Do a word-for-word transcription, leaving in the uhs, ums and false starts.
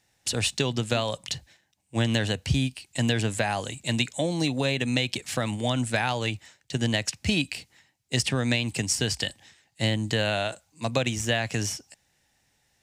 are still developed when there's a peak and there's a valley. And the only way to make it from one valley to the next peak is to remain consistent. And uh, my buddy Zach has